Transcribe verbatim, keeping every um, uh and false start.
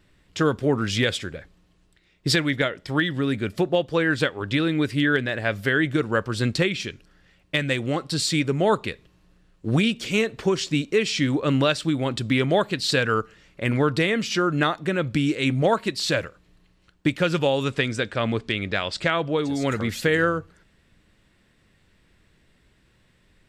to reporters yesterday. He said, we've got three really good football players that we're dealing with here and that have very good representation, and they want to see the market. We can't push the issue unless we want to be a market setter, and we're damn sure not going to be a market setter because of all the things that come with being a Dallas Cowboy. Just we want to be fair.